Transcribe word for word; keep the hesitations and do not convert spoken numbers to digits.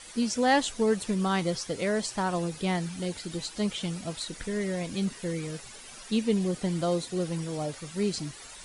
These last words remind us that Aristotle again makes a distinction of superior and inferior, even within those living the life of reason.